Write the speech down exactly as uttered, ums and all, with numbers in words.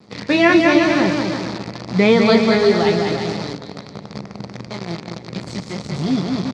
非常简单。They literally like it. It's just